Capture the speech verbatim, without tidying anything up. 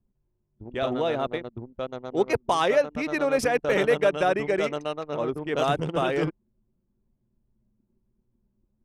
क्या हुआ यहाँ पे? ओके, पायल थी जिन्होंने शायद पहले गद्दारी करी और उसके बाद पायल